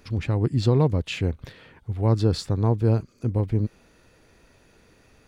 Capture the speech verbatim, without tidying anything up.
musiały izolować się. Władze stanowe bowiem